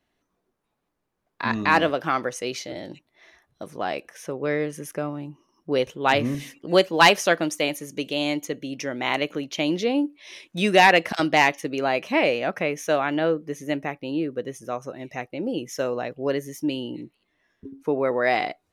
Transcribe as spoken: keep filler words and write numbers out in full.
mm. out of a conversation of like, so where is this going? With life, mm-hmm. with life circumstances began to be dramatically changing, you got to come back to be like, hey, okay, so I know this is impacting you, but this is also impacting me. So like, what does this mean for where we're at?